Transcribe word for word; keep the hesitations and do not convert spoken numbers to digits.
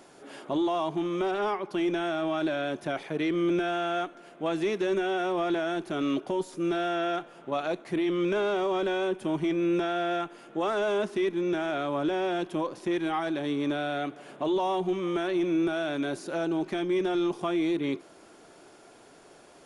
اللهم أعطنا ولا تحرمنا، وزدنا ولا تنقصنا، وأكرمنا ولا تهنا، وآثرنا ولا تؤثر علينا. اللهم إنا نسألك من الخير